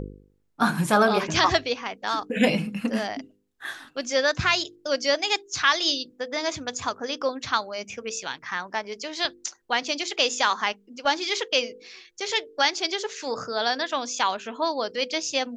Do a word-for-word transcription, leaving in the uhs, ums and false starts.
啊，加勒比海盗，哦，加勒比海盗，对对，我觉得他，我觉得那个查理的那个什么巧克力工厂，我也特别喜欢看，我感觉就是完全就是给小孩，完全就是给，就是完全就是符合了那种小时候我对这些